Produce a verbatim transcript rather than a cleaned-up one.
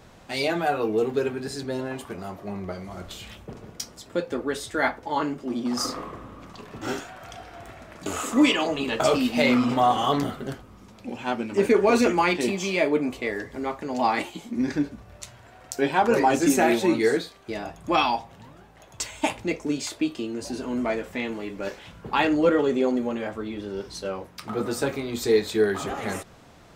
I am at a little bit of a disadvantage, but not one by much. Let's put the wrist strap on, please. We don't need a T V. Okay, Mom. What happened to if it wasn't my pitch. T V, I wouldn't care. I'm not gonna lie. What happened to my T V? Is this actually once? yours? Yeah. Well, technically speaking, this is owned by the family, but I am literally the only one who ever uses it, so... But the second you say it's yours, your parents...